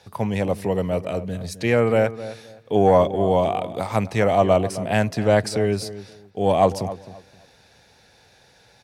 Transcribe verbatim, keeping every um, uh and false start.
kommer hela frågan med att administrera det och, och hantera alla liksom anti-vaxxers och allt som...